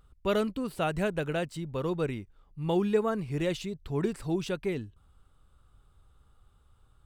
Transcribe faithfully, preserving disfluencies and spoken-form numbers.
परंतु साध्या दगडाची बरोबरी मौल्यवान हिऱ्याशी थोडीच होऊ शकेल.